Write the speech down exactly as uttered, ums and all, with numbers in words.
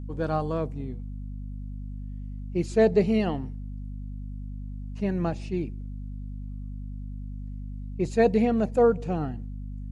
that I love you. He said to him, tend my sheep. He said to him the third time,